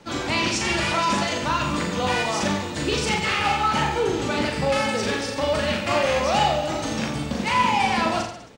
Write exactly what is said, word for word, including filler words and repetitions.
And he stood across that bathroom floor. He said, I don't want to move, and the four, six, four, and four.